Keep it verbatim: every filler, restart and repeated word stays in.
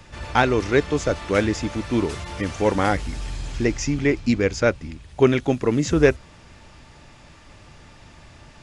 a los retos actuales y futuros en forma ágil, flexible y versátil, con el compromiso de